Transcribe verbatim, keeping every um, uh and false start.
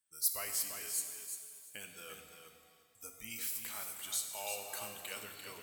the spiciness and the the beef kind of just all come together and go